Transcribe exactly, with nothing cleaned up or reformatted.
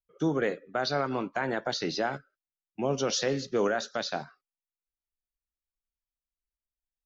D'octubre vas a la muntanya a passejar, molts ocells veuràs passar.